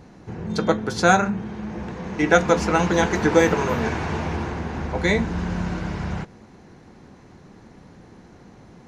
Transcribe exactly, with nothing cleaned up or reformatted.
cepat besar, tidak terserang penyakit juga ya teman-teman ya. Oke.